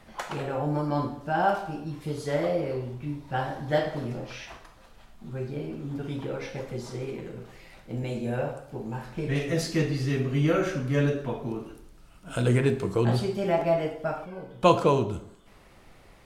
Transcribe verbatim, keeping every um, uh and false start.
Et alors au moment de Pâques, il faisait euh, du pain, de la brioche. Vous voyez, une brioche qu'elle faisait euh, meilleure pour marquer. Mais est-ce qu'elle disait brioche ou galette pas caude? Ah, la galette pas caude. Ah, c'était la galette pas caude. Pas caude.